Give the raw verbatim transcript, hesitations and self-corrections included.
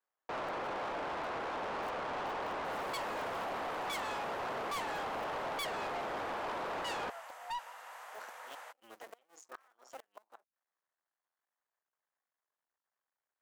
متجانس مع عناصر الموقع